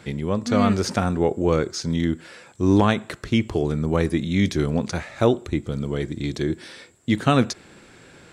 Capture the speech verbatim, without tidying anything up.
And you want to mm. understand what works, and you like people in the way that you do and want to help people in the way that you do. You kind of